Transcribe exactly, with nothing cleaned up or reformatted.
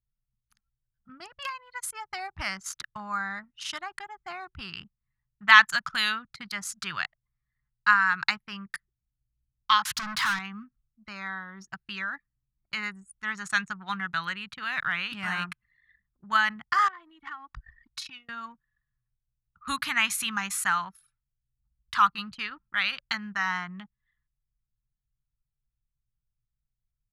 Maybe I need to see a therapist, or should I go to therapy? That's a clue to just do it. Um, I think oftentimes there's a fear. Is there's a sense of vulnerability to it, right? Yeah. Like one, ah, I need help. Two, who can I see myself talking to, right? And then